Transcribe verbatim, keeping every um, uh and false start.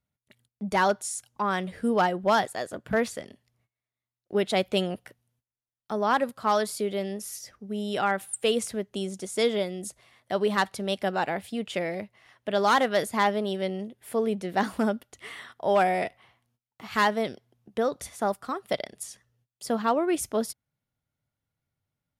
doubts on who I was as a person, which I think a lot of college students, we are faced with these decisions that we have to make about our future, but a lot of us haven't even fully developed or haven't built self-confidence. So how are we supposed to